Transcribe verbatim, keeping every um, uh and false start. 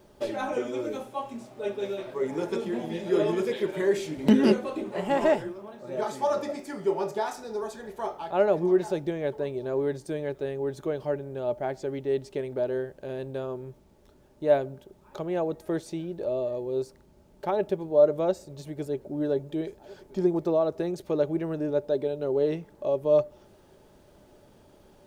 Like, I don't know, you look like a fucking like like like. Bro, you look like you're you, yo, you look like you're parachuting. You're like a fucking. Yo, I spawned on Think Me too. Yo, one's gassing and the rest are gonna be front. I, I don't know. We were just like doing our thing, you know. We were just doing our thing. We we're just going hard in uh, practice every day, just getting better. And um, yeah, coming out with the first seed uh, was kind of typical out of us, just because like we were like doing dealing with a lot of things, but like we didn't really let that get in our way of uh.